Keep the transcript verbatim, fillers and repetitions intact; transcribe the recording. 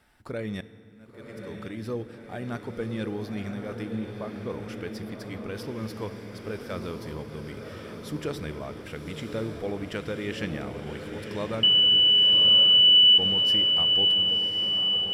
Ukrajine energetickou krízou aj nakopenie rôznych negatívnych faktorov špecifických pre Slovensko z predchádzajúcich období. Súčasnej vláde však vyčítajú polovičaté riešenia alebo ich odkladanie pomoci a podpory.